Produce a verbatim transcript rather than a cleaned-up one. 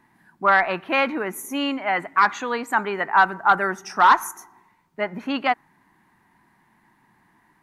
where a kid who is seen as actually somebody that others trust, that he gets